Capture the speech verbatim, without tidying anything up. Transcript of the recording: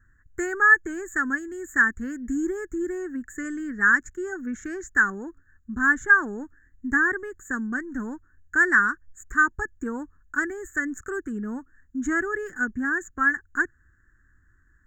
તેમાં તે સમયની સાથે ધીરે ધીરે વિકસેલી રાજકીય વિશેષતાઓ, ભાષાઓ, ધાર્મિક સંબંધો, કલા, સ્થાપત્યો અને સંસ્કૃતિનો જરૂરી અભ્યાસ પણ